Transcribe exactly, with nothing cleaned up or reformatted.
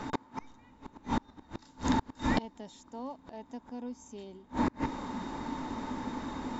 это что это карусель